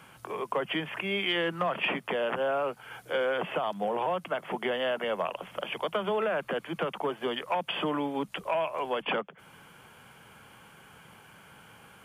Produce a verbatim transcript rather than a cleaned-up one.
Kaczynszki nagy sikerrel számolhat, meg fogja nyerni a választásokat. Azon lehetett vitatkozni, hogy abszolút, vagy csak